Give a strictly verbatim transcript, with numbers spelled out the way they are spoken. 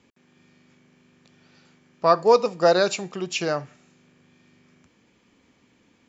погода в горячем ключе